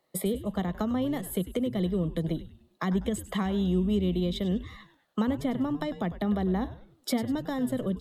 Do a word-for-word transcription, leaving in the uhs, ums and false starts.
ఒక రకమైన శక్తిని కలిగి ఉంటుంది. అధిక స్థాయి యూవీ రేడియేషన్ మన చర్మంపై పడటం వల్ల చర్మ క్యాన్సర్